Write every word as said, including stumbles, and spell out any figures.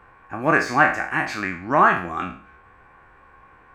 and what it's like to actually ride one